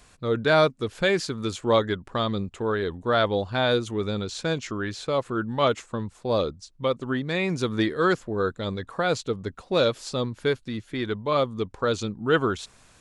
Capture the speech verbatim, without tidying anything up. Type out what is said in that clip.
No doubt the face of this rugged promontory of gravel has within a century suffered much from floods, but the remains of the earthwork on the crest of the cliff some fifty feet above the present river